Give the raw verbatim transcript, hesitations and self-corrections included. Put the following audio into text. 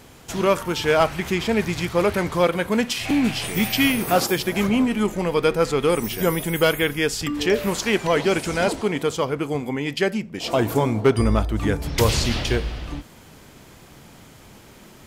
سوراخ بشه اپلیکیشن دیجیکالات هم کار نکنه چی میشه؟ هیچی. از تشنگی میمیری و خانواده‌ات عزادار میشه. یا میتونی برگردی از سیبچه نسخه پایدارشو نصب کنی تا صاحب قمقمه جدید بشی. آیفون بدون محدودیت با سیبچه.